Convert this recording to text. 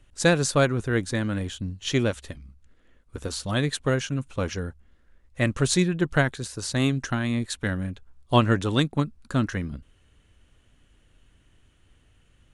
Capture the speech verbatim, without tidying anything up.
Satisfied with her examination, she left him, with a slight expression of pleasure, and proceeded to practice the same trying experiment on her delinquent countryman.